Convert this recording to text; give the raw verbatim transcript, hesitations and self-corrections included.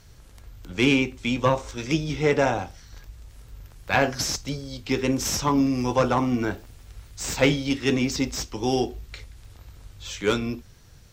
Vet vi hva frihet er? Der stiger en sang over landet, seiren i sitt språk, skjønt